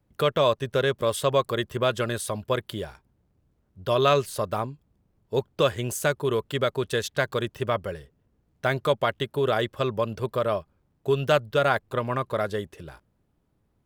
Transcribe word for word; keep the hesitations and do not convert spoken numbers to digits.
ନିକଟ ଅତୀତରେ ପ୍ରସବ କରିଥିବା ଜଣେ ସମ୍ପର୍କୀୟା, ଦଲାଲ୍ ସଦାମ୍, ଉକ୍ତ ହିଂସାକୁ ରୋକିବାକୁ ଚେଷ୍ଟା କରିଥିବାବେଳେ ତାଙ୍କ ପାଟିକୁ ରାଇଫଲ୍ ବନ୍ଧୁକର କୁନ୍ଦା ଦ୍ୱାରା ଆକ୍ରମଣ କରାଯାଇଥିଲା ।